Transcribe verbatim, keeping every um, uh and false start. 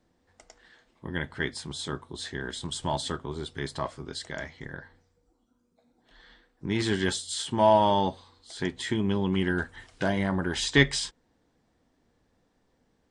We're going to create some circles here, some small circles just based off of this guy here. And these are just small, say two millimeter diameter sticks.